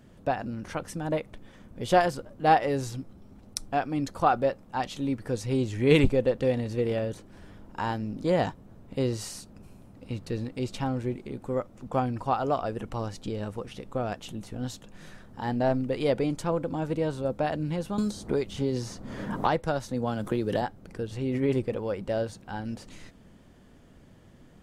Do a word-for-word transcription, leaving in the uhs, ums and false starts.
better than Truxim Addict, which that is, that is that means quite a bit actually, because he's really good at doing his videos, and yeah, his his, his channel's really grown quite a lot over the past year. I've watched it grow actually, to be honest. And um, but yeah, being told that my videos are better than his ones, which is, I personally won't agree with that, because he's really good at what he does, and